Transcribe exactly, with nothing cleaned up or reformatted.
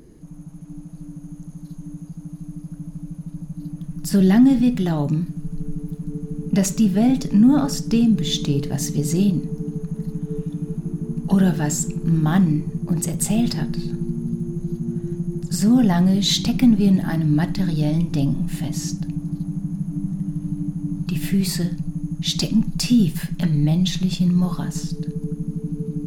Solange wir glauben, dass die Welt nur aus dem besteht, was wir sehen oder was man uns erzählt hat, so lange stecken wir in einem materiellen Denken fest. Die Füße stecken tief im menschlichen Morast.